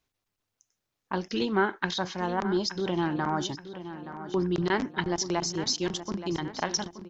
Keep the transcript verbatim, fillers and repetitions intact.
El clima es refredà més durant el Neogen, culminant en les glaciacions continentals al continent.